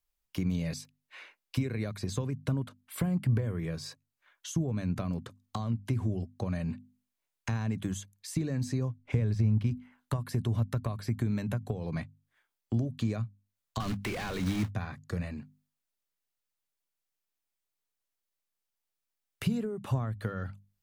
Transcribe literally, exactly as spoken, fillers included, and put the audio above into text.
Merkkimies, kirjaksi sovittanut Frank Berrios, suomentanut Antti Hulkkonen. Äänitys Silensio Helsinki kaksituhattakaksikymmentäkolme. Lukija Antti L J Pääkkönen. Peter Parker